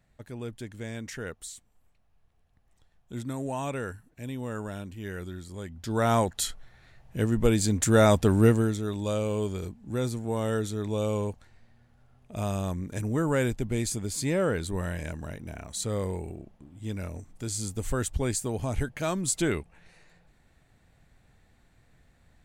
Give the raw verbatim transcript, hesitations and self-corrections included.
Apocalyptic van trips. There's no water anywhere around here. There's like drought. Everybody's in drought. The rivers are low. The reservoirs are low. Um, and we're right at the base of the Sierras where I am right now. So, you know, this is the first place the water comes to.